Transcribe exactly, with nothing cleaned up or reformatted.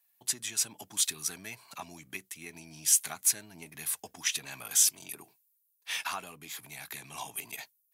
Pocit, že jsem opustil Zemi a můj byt je nyní ztracen někde v opuštěném vesmíru. Hádal bych v nějaké mlhovině.